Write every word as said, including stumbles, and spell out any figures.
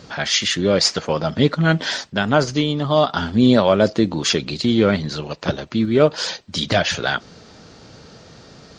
پرشیشویی ها استفاده میکنن. در نزد اینها اهمی حالت گوشه‌گیری یا انضباط طلبی یا دیده شده.